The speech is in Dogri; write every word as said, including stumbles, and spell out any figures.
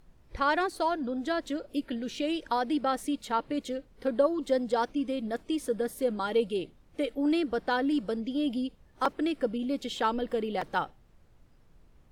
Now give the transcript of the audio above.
ठारां सौ नुंजा च इक लुशेई आदिबासी छापे च थडोऊ जनजाति दे नत्ती सदस्य मारे गे ते उ'नें बताली बंदियें गी अपने कबीले च शामल करी लैता।